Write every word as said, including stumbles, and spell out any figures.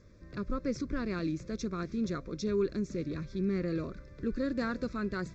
aproape suprarealistă ce va atinge apogeul în seria Himerelor. Lucrări de artă fantastică